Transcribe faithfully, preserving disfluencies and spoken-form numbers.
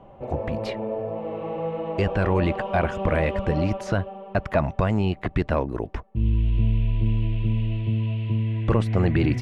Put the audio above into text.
купить. Это ролик архпроекта «Лица» от компании Capital Group. Просто наберите